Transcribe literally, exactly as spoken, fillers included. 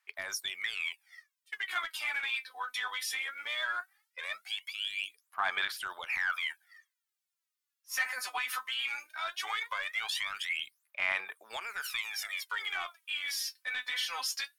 as they may, to become a candidate, or dare we say a mayor, an M P P, prime minister, what have you. Seconds away from being uh, joined by Adil Shanji, and one of the things that he's bringing up is an additional st-